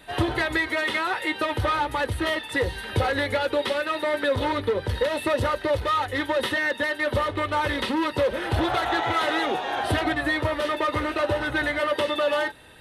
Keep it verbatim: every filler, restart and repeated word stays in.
Tu quer me ganhar? Então faz macete. Tá ligado, mano, eu não me iludo. Eu sou Jatobá e você é Denivaldo Narigudo. Puta que pariu. Chego desenvolvendo o bagulho da dona, desligando o bagulho menor.